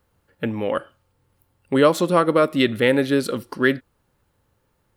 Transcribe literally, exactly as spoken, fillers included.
and more. We also talk about the advantages of grid